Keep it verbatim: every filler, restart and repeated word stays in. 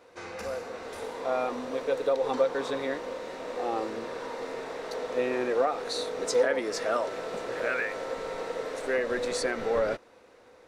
Um, we've got the double humbuckers in here, um, and it rocks. It's heavy as hell. Heavy. It's very Ritchie Sambora.